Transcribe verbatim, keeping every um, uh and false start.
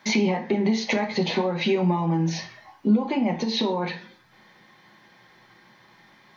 She had been distracted for a few moments, looking at the sword.